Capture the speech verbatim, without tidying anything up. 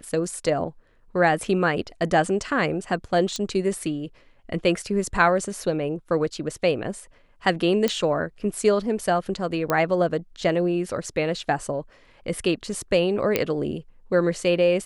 so still, whereas he might, a dozen times, have plunged into the sea, and thanks to his powers of swimming, for which he was famous, have gained the shore, concealed himself until the arrival of a Genoese or Spanish vessel, escaped to Spain or Italy, where Mercedes